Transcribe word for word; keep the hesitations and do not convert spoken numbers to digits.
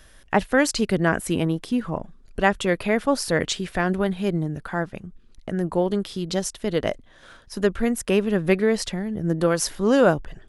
At first he could not see any keyhole, but after a careful search he found one hidden in the carving, and the golden key just fitted it. So the prince gave it a vigorous turn, and the doors flew open.